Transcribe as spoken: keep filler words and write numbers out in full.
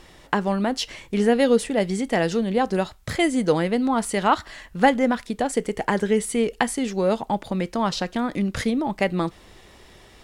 Avant le match, ils avaient reçu la visite à la jaunelière de leur président. Événement assez rare, Valdemar Kita s'était adressé à ses joueurs en promettant à chacun une prime en cas de maintien.